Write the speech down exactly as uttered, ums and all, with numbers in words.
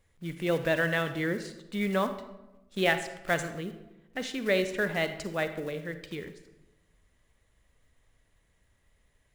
"You feel better now, dearest, do you not?" he asked presently, as she raised her head to wipe away her tears.